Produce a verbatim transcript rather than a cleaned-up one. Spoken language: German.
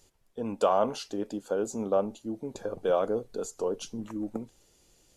In Dahn steht die Felsenland-Jugendherberge des Deutschen Jugend